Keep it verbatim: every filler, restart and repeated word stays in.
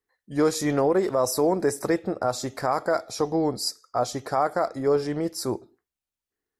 Yoshinori war Sohn des dritten Ashikaga-Shōguns, Ashikaga Yoshimitsu.